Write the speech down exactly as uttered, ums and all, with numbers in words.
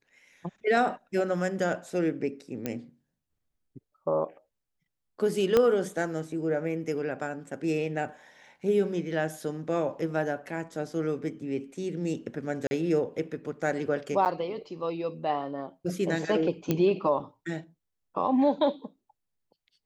però devono mangiare solo il becchime. Oh, Così loro stanno sicuramente con la panza piena e io mi rilasso un po' e vado a caccia solo per divertirmi e per mangiare io e per portargli qualche guarda, io ti voglio bene. E cosina sai che ti carottina. dico? Eh, Come?